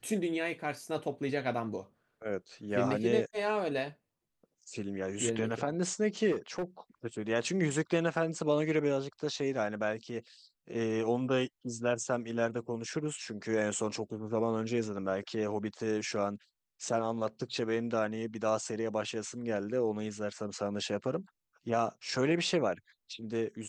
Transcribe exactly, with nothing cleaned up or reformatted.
Bütün dünyayı karşısına toplayacak adam bu. Evet. Yani Filmdeki de ya öyle. Film ya Yüzüklerin Filmdeki. Efendisi'ndeki çok kötüydü. Yani çünkü Yüzüklerin Efendisi bana göre birazcık da şeydi hani belki e, onu da izlersem ileride konuşuruz. Çünkü en son çok uzun zaman önce izledim. Belki Hobbit'i şu an sen anlattıkça benim de hani bir daha seriye başlayasım geldi. Onu izlersem sana da şey yaparım. Ya şöyle bir şey var. Şimdi